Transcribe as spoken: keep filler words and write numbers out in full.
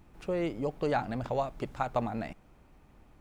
ช่วยยกตัวอย่างได้ไหมครับว่าผิดพลาดประมาณไหน